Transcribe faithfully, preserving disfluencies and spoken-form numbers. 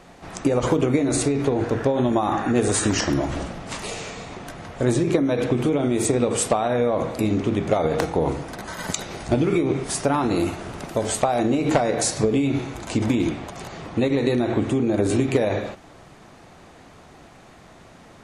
je lahko drugje na svetu popolnoma nezaslišano. Razlike med kulturami seveda obstajajo in tudi prav je tako. Na drugi strani pa obstaja nekaj stvari, ki bi, ne glede na kulturne razlike,